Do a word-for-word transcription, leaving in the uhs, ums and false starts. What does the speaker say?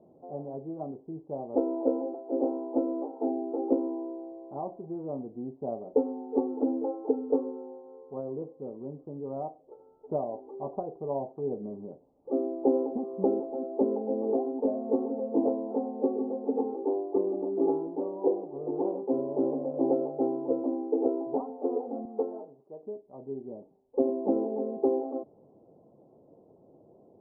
and I did it on the C seven. I also did it on the D seven, where I lift the ring finger up. So I'll try to put all three of them in here. Catch it? I'll do it again.